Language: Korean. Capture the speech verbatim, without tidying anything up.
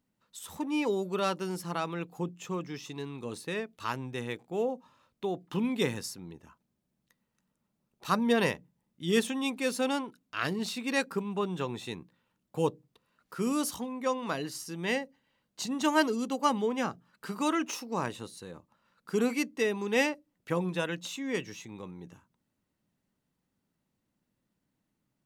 손이 오그라든 사람을 고쳐주시는 것에 반대했고 또 분개했습니다. 반면에 예수님께서는 안식일의 근본 정신, 곧 그 성경 말씀의 진정한 의도가 뭐냐, 그거를 추구하셨어요. 그러기 때문에 병자를 치유해 주신 겁니다.